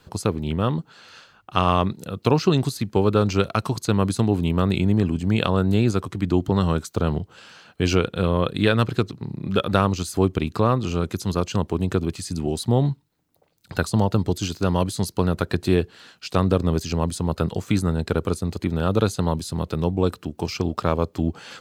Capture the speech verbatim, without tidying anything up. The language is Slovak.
ako sa vnímam. A trošilinku si povedať, že ako chcem, aby som bol vnímaný inými ľuďmi, ale nie ísť ako keby do úplného extrému. Vieš, že ja napríklad dám že svoj príklad, že keď som začínal podnikať v dvetisícosem, tak som mal ten pocit, že teda mal by som spĺňať také tie štandardné veci, že mal by som mať ten office na nejaké reprezentatívnej adrese, mal by som mať ten oblek, tú košelu, kravatu,